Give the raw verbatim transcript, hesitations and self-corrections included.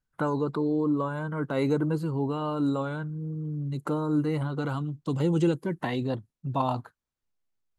होगा तो लॉयन और टाइगर में से होगा। लॉयन निकाल दे अगर हम, तो भाई मुझे लगता है टाइगर, बाघ।